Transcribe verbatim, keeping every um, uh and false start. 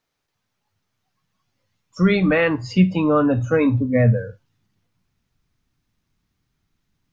Three men sitting on a train together.